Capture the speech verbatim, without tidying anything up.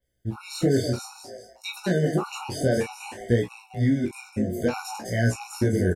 Sources. They use invest as exhibitor.